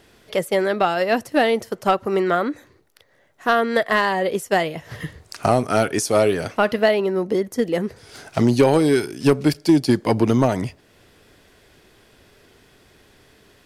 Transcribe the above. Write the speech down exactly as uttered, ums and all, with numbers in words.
Senare bara, jag har tyvärr inte fått tag på min man. Han är i Sverige. Han är i Sverige. Har tyvärr ingen mobil tydligen. Ja, men jag, har ju, jag bytte ju typ abonnemang.